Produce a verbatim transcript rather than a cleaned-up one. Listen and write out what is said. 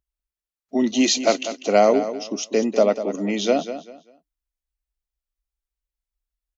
Un llis arquitrau sustenta la cornisa.